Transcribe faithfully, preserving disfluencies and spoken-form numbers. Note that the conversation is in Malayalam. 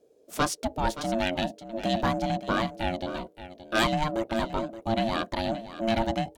ഫസ്റ്റ് പോസ്റ്റിന് വേണ്ടി ദീപാഞ്ജലി പാൽ എഴുതുന്നു. ആലിയ ഭട്ടിനൊപ്പം ഒരു യാത്രയും നിരവധി